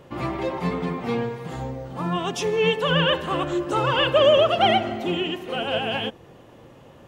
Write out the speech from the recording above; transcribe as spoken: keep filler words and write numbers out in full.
Agitata da dolenti freddi